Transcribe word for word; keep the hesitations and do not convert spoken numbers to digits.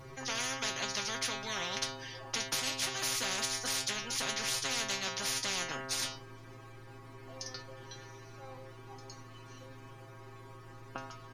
environment of the virtual world to teach and assess the student's understanding of the standards.